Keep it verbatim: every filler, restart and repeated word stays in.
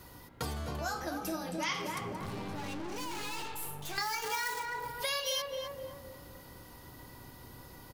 Welcome to our next kind of video.